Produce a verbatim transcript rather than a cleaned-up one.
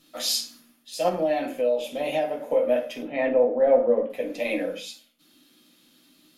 Some landfills may have equipment to handle railroad containers.